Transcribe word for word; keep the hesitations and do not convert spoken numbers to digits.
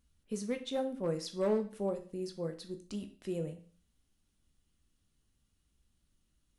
His rich young voice rolled forth these words with deep feeling.